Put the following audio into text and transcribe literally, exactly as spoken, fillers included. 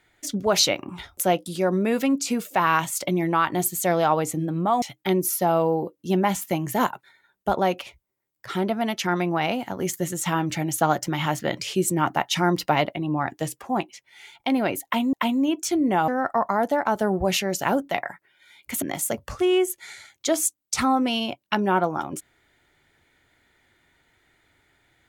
It's whooshing. It's like you're moving too fast and you're not necessarily always in the moment. And so you mess things up. But like kind of in a charming way, at least this is how I'm trying to sell it to my husband. He's not that charmed by it anymore at this point. Anyways, I, I need to know, or are there other whooshers out there? Because in this, like, please just tell me I'm not alone.